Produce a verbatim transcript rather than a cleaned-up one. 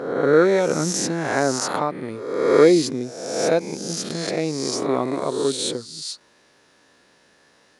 His hands caught me, raised me, set me instantaneously on the upward surface.